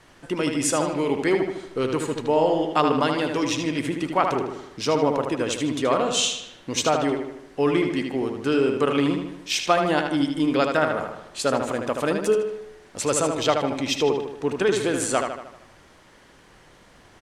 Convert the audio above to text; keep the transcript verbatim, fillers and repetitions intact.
Última edição do Europeu de Futebol Alemanha dois mil e vinte e quatro. Jogam a partir das vinte horas no Estádio Olímpico de Berlim. Espanha e Inglaterra estarão frente a frente. A seleção que já conquistou por três vezes a